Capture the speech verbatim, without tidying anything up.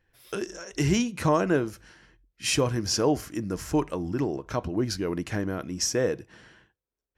He kind of shot himself in the foot a little a couple of weeks ago when he came out and he said,